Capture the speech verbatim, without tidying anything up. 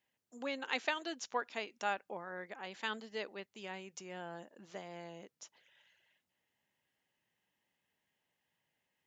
When I founded sport kite dot org, I founded it with the idea that